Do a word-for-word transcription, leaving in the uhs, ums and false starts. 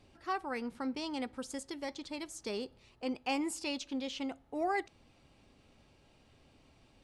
Recovering from being in a persistent vegetative state, an end-stage condition, or a